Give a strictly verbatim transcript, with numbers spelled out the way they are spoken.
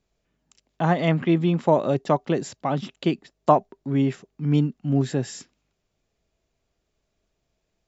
I am craving for a Chocolate Sponge Cake Topped with Mint Mousses